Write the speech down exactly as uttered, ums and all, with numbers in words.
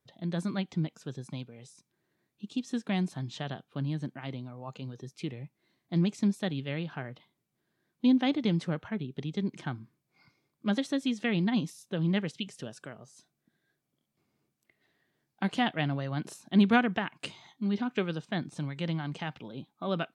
and doesn't like to mix with his neighbors. He keeps his grandson shut up when he isn't riding or walking with his tutor, and makes him study very hard. We invited him to our party, but he didn't come. Mother says he's very nice, though he never speaks to us girls. Our cat ran away once, and he brought her back, and we talked over the fence and were getting on capitally, all about